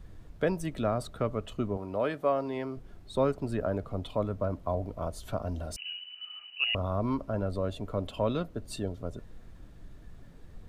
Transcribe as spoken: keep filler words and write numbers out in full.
Wenn Sie Glaskörpertrübung neu wahrnehmen, sollten Sie eine Kontrolle beim Augenarzt veranlassen. Im Rahmen einer solchen Kontrolle bzw.